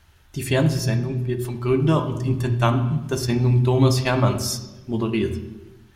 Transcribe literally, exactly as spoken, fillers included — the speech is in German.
Die Fernsehsendung wird vom Gründer und Intendanten der Sendung Thomas Hermanns moderiert.